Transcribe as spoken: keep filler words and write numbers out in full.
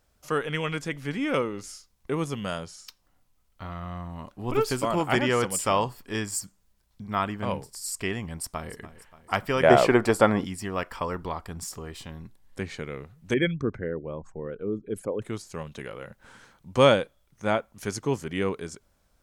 for anyone to take videos. It was a mess. Uh, well, but the physical fun. video so itself is not even oh. skating inspired. inspired. I feel like yeah. they should have just done an easier like color block installation. They should have. They didn't prepare well for it. It was. It felt like it was thrown together. But that physical video is